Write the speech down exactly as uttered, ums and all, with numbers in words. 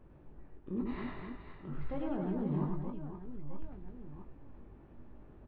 二人は何を？